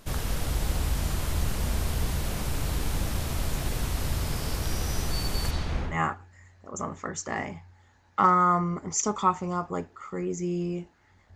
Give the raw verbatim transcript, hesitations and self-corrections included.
Yeah, that was on the first day. Um, I'm still coughing up like crazy.